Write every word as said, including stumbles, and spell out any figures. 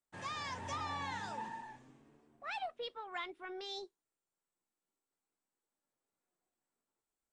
Go, go! Why do people run from me?